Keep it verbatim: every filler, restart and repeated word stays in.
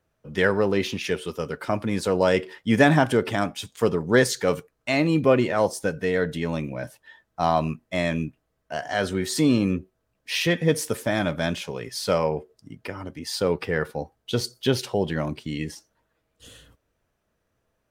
their relationships with other companies are like. You then have to account for the risk of anybody else that they are dealing with. Um, and as we've seen, shit hits the fan eventually. So you got to be so careful. Just, just hold your own keys.